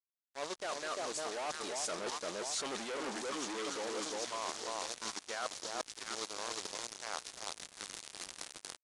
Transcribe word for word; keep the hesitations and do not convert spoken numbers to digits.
While looking out now towards the loftiest summit, some of the other rivers rose almost all off. The gap, gap, more than our half.